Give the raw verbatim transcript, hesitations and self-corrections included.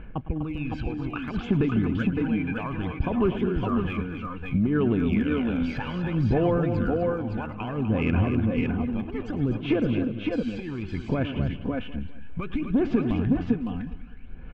A police source. How should they be regulated? Are they publishers? Are they merely sounding boards? Boards? What are they? And how do they? And how do they? It's a legitimate, legitimate, serious question. Question. But keep this in mind. This in mind.